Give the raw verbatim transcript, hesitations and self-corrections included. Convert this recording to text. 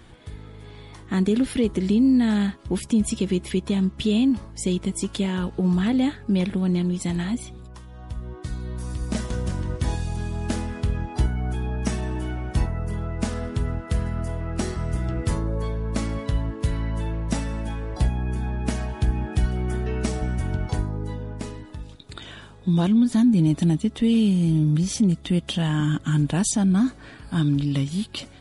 Andelo Fredeline ho fitiantsika vetivety amin'ny piaino izay hitantsika omaly a mialohany anohizana azy. Omaly moa zany dia nentina teto hoe misy ny toetra andrasana amin'ilay hika.